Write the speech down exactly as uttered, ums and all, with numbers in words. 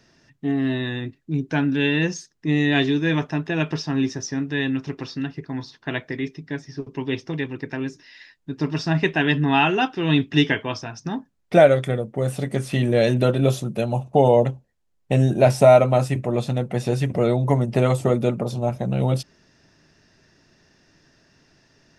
Eh, y tal vez eh, ayude bastante a la personalización de nuestro personaje, como sus características y su propia historia, porque tal vez nuestro personaje tal vez no habla, pero implica cosas, ¿no? Claro, claro, puede ser que sí, le- el Dory lo soltemos por el- las armas y por los N P Cs y por algún comentario suelto del personaje, ¿no? Igual